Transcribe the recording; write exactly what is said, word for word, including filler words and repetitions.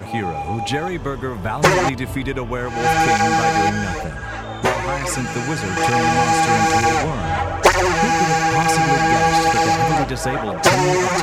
hero, Jerry Burger valiantly defeated a werewolf king by doing nothing, while Hyacinth the wizard turned the monster into a worm. Who could have possibly guessed that the heavily disabled team